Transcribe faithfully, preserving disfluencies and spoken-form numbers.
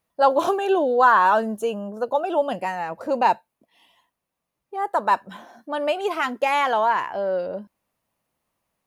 เราก็ไม่รู้อะเอาจริงๆเราก็ไม่รู้เหมือนกันอะคือแบบเนี่ยแต่แบบมันไม่มีทางแก้แล้วอะเออ